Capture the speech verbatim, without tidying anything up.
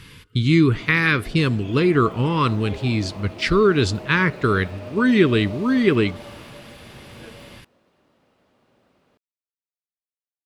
you have him later on when he's matured as an actor and really, really